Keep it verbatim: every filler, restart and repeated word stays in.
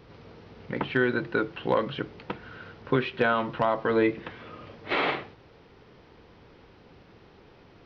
Make sure that the plugs are pushed down properly.